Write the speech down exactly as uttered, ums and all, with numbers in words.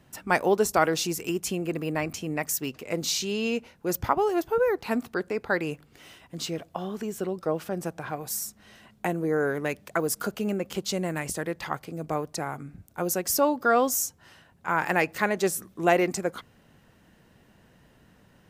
My oldest daughter, she's eighteen, going to be nineteen next week. And she was probably, it was probably her tenth birthday party. And she had all these little girlfriends at the house. And we were like, I was cooking in the kitchen and I started talking about, um, I was like, so girls, uh, and I kind of just led into the